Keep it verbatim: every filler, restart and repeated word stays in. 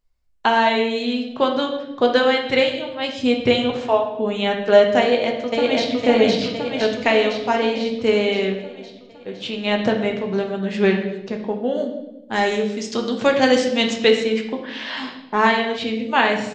Aí, quando, quando eu entrei em uma que tem o foco em atleta, aí é é totalmente diferente. Tanto que aí eu parei de ter. Eu tinha também problema no joelho, que é comum. Aí eu fiz todo um fortalecimento específico. Ah, eu não tive mais.